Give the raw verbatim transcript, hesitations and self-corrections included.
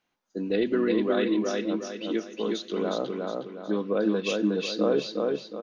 The neighbouring ridings of Pierrefonds-Dollard, Dorval, La Chine-la-Salle